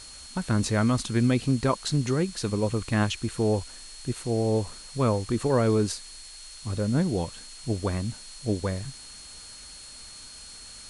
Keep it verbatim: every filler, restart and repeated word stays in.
I fancy I must have been making ducks and drakes of a lot of cash before, before, well, before I was, I don't know what, or when, or where.